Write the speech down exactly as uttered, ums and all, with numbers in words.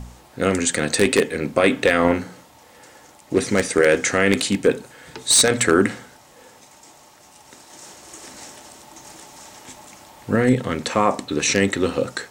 Now I'm just going to take it and bite down with my thread, trying to keep it centered right on top of the shank of the hook.